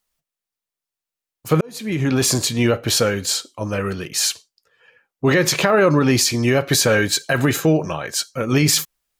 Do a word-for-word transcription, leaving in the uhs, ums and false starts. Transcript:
For those of you who listen to new episodes on their release, we're going to carry on releasing new episodes every fortnight, at least